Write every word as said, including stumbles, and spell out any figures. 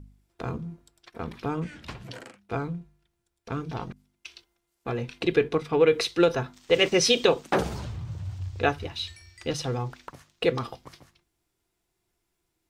Pam, pam, pam, pam, pam, pam. Vale, Creeper, por favor, explota. ¡Te necesito! Gracias, me has salvado. Qué majo.